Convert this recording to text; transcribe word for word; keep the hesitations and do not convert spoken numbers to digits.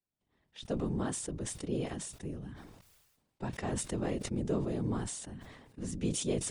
чтобы масса быстрее остыла. Пока остывает медовая масса, взбить яйца